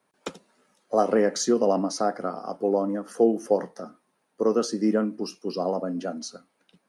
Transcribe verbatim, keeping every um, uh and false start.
La reacció de la massacre a Polònia fou forta, però decidiren posposar la venjança.